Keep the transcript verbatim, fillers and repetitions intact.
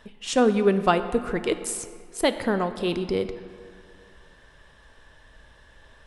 "Shall you invite the crickets?" said Colonel Katydid.